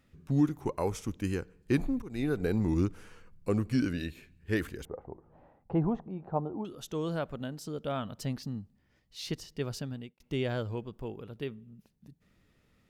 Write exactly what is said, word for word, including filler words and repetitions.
burde kunne afslutte det her, enten på den ene eller den anden måde, og nu gider vi ikke have flere spørgsmål. Kan I huske, at I er kommet ud og stået her på den anden side af døren og tænkt sådan, shit, det var simpelthen ikke det, jeg havde håbet på, eller det...